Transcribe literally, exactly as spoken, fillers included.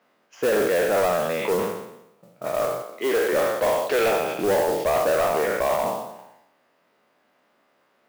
selkeä sellainen niin kuin, äh, irtiotto luovuttaa terän virtaan.